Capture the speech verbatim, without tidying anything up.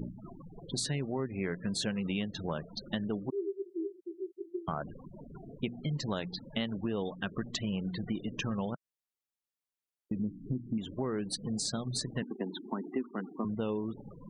To say a word here concerning the intellect and the will of God. If intellect and will appertain to the eternal, we must take these words in some significance quite different from those